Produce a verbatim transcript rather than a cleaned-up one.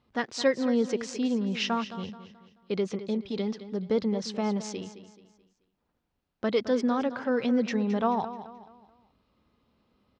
That certainly is exceedingly shocking. It is an impudent, libidinous fantasy. But it does not occur in the dream at all.